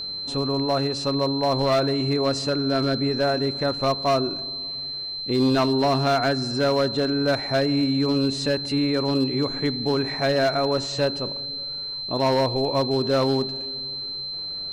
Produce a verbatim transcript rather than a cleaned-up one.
رسول الله صلى الله عليه وسلم بذلك فقال: إن الله عز وجل حي ستير يحب الحياء والستر. رواه أبو داود.